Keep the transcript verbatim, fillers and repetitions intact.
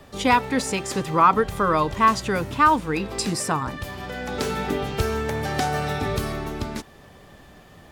Chapter six with Robert Furrow, pastor of Calvary, Tucson.